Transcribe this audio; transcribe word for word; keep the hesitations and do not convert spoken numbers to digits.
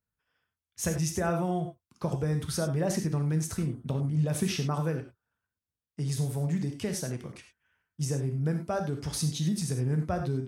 Ça existait avant, Corben, tout ça, mais là c'était dans le mainstream. Dans, il l'a fait chez Marvel. Et ils ont vendu des caisses à l'époque. Ils avaient même pas de... Pour Sienkiewicz, ils avaient même pas de,